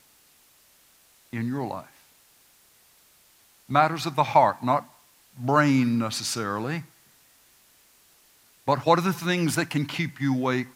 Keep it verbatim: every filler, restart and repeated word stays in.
in your life. Matters of the heart, not brain necessarily. But what are the things that can keep you awake